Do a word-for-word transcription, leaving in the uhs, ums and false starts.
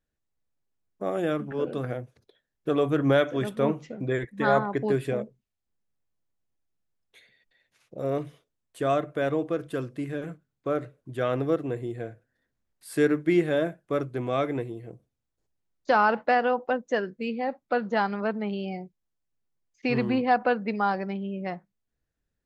हाँ यार वो तो है। चलो फिर मैं चलो पूछता पूछो। हूँ, देखते हैं आप हाँ कितने होशियार। पूछो। अ, चार पैरों पर चलती है पर जानवर नहीं है, सिर भी है पर दिमाग नहीं है। चार पैरों पर चलती है पर जानवर नहीं है, सिर भी हम्म। है पर दिमाग नहीं है।